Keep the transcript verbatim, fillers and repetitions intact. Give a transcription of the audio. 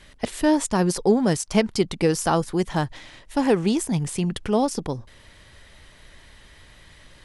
At first I was almost tempted to go south with her, for her reasoning seemed plausible.